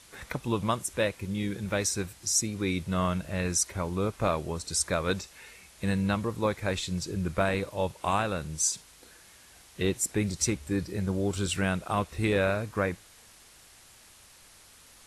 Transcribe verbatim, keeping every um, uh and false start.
a couple of months back, a new invasive seaweed known as Caulerpa was discovered in a number of locations in the Bay of Islands. It's been detected in the waters around Aotea, Great